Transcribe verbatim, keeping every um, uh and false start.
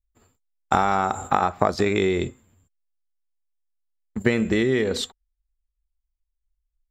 a, a fazer vender as